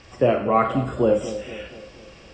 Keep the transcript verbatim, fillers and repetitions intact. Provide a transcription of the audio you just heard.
that rocky cliff